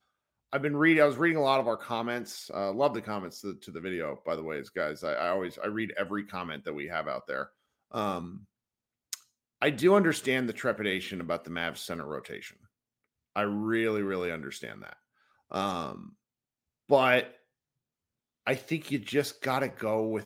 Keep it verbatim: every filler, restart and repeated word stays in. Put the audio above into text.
I've been reading, I was reading a lot of our comments. Uh, love the comments to, to the video, by the way, guys. I, I always, I read every comment that we have out there. Um, I do understand the trepidation about the Mavs center rotation. I really, really understand that. Um, but I think you just got to go with